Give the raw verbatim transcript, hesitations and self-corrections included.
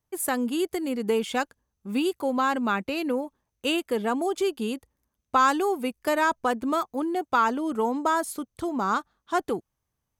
સંગીત નિર્દેશક વી. કુમાર માટેનું એક રમૂજી ગીત 'પાલુ વિક્કિરા પદ્મ ઉન પાલુ રોમ્બા સુથ્થુમા' હતું.